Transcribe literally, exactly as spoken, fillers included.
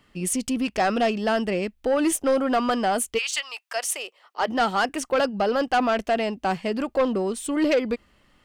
CCTV camera ಇಲ್ಲಾಂದ್ರೆ ಪೊಲೀಸ್ನೋರು ನಮ್ಮನ್ನ ಸ್ಟೇಷನ್ನಿಗ್ ಕರ್ಸಿ ಅದ್ನ ಹಾಕಿಸ್ಕೊಳಕ್ ಬಲ್ವಂತ ಮಾಡ್ತಾರೆ ಅಂತ ಹೆದ್ರುಕೊಂಡು ಸುಳ್ಳ್ ಹೇಳ್ಬಿಟ್